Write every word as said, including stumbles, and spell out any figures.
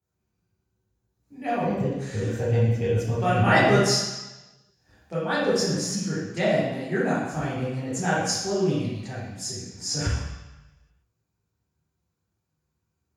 I No. didn't feel this. I didn't feel this But movie. my book's but my book's in a secret den that you're not finding, and it's not exploding anytime soon, so